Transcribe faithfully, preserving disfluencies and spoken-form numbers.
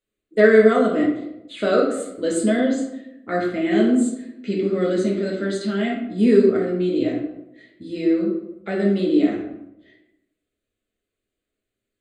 They're irrelevant. Folks, listeners, our fans, people who are listening for the first time, you are the media. You are the media.